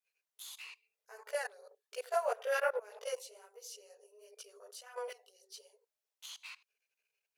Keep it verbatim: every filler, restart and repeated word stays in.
Aketo tye ka wot twero rwate i ceng abicel inge tyeko cam me dyeceng.